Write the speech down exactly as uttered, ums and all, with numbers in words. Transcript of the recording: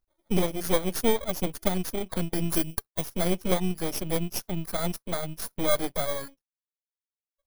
There is also a substantial contingent of lifelong residents and transplants who are retired.